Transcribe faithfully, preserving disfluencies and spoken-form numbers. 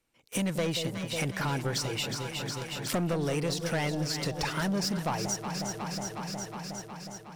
Innovation and conversation, from the latest trends to timeless advice.